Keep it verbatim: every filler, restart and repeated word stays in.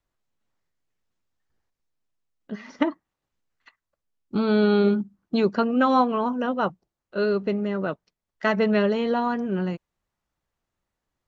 อืมอยู่ข้างนอกเนาะแล้วแบบเออเป็นแมวแบบกลายเป็นแมวเล่ร่อนอะไร